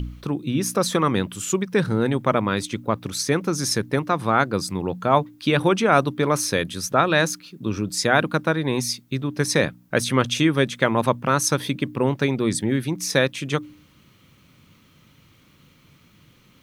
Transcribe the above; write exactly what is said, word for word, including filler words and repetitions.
e estacionamento subterrâneo para mais de quatrocentas e setenta vagas no local, que é rodeado pelas sedes da Alesc, do Judiciário Catarinense e do T C E. A estimativa é de que a nova praça fique pronta em dois mil e vinte e sete, de